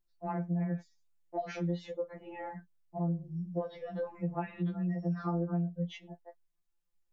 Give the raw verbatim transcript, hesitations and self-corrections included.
partners, motion this over here, on what you're doing, why you're doing it, and how you're going to achieve it.